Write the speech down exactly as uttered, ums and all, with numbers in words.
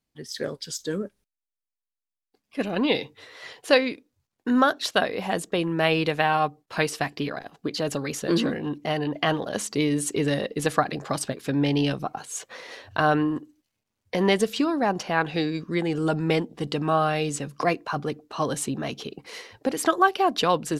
I'll just do it. Good on you. So much, though, has been made of our post-fact era, which as a researcher mm-hmm. and, and an analyst is is a is a frightening prospect for many of us. Um, and there's a few around town who really lament the demise of great public policy making. But it's not like our jobs as